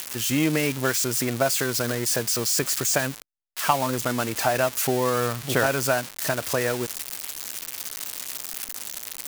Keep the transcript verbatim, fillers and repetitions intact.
did you make versus the investors? I know you said so six percent. How long is my money tied up for? Sure. How does that kind of play out with?